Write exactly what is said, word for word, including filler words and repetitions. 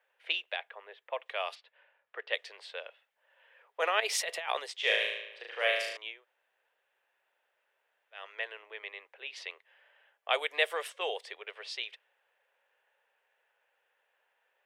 feedback on this podcast, Protect and Serve. When I set out on this journey to create a new about men and women in policing, I would never have thought it would have received